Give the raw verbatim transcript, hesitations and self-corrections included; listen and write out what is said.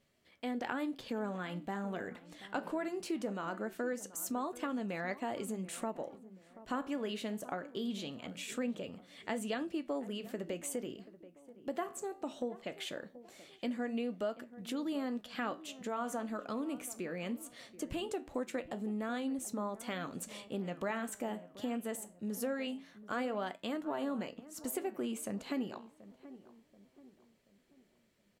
And I'm Caroline Ballard. According to demographers, small-town America is in trouble. Populations are aging and shrinking as young people leave for the big city. But that's not the whole picture. In her new book, Julianne Couch draws on her own experience to paint a portrait of nine small towns in Nebraska, Kansas, Missouri, Iowa, and Wyoming, specifically Centennial.